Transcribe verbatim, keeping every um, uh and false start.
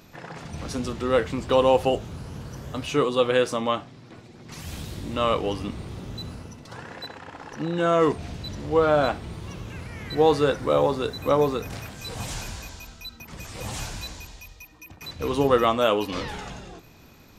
My sense of direction's god awful. I'm sure it was over here somewhere. No, it wasn't. No! Where? Was it? Where was it? Where was it? It was all the way around there, wasn't it?